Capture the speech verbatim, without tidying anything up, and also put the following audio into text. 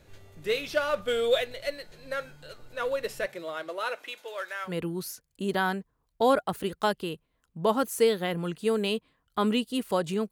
Deja vu. And, and now, now wait a second, Lime. A lot of people are now... में रूस, Iran और Africa के बहुत से गैर मुल्कियों ने अमरीकी फ़ौजियों